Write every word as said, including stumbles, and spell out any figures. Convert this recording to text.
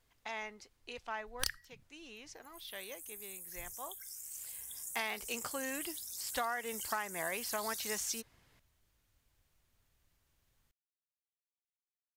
And if I were to tick these, and I'll show you, give you an example, and include starred in primary. So I want you to see